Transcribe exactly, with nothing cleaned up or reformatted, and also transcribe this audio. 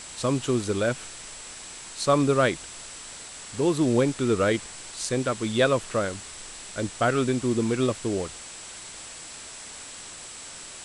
Some chose the left, some the right. Those who went to the right sent up a yell of triumph and paddled into the middle of the ward.